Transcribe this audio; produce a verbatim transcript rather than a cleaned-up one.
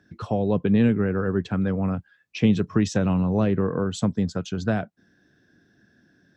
call up an integrator every time they want to change a preset on a light or, or something such as that.